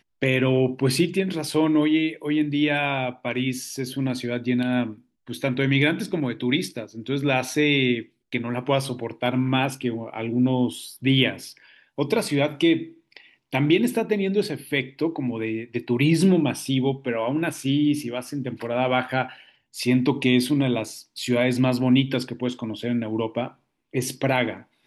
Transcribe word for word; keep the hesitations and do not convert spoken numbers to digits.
Pero pues sí, tienes razón. Hoy, hoy en día París es una ciudad llena, pues tanto de migrantes como de turistas. Entonces la hace que no la pueda soportar más que algunos días. Otra ciudad que también está teniendo ese efecto como de, de turismo masivo, pero aún así, si vas en temporada baja, siento que es una de las ciudades más bonitas que puedes conocer en Europa, es Praga.